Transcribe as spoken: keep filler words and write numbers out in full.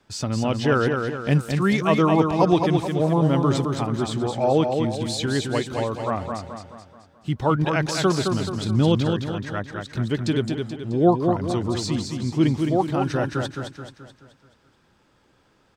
son-in-law Jared, and three other Republican former members of Congress who were all accused of serious white-collar crimes. He pardoned ex-service members and military contractors convicted of war crimes overseas, including four contractors